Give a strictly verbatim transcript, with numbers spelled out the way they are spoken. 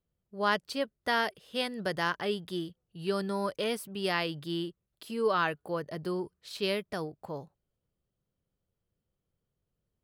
ꯋꯥꯆꯦꯞꯇ ꯍꯦꯟꯕꯗ ꯑꯩꯒꯤ ꯌꯣꯅꯣ ꯑꯦꯁ ꯕꯤ ꯑꯥꯏꯒꯤ ꯀ꯭ꯌꯨ.ꯑꯥꯔ. ꯀꯣꯗ ꯑꯗꯨ ꯁ꯭ꯌꯔ ꯇꯧꯈꯣ꯫